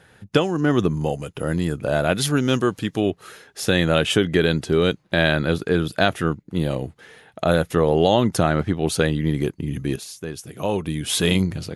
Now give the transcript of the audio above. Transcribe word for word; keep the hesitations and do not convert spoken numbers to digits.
don't remember the moment or any of that. I just remember people saying that I should get into it. And it was, it was after, you know, after a long time of people saying you need to get, you need to be, a, they just think, oh, do you sing? I was like,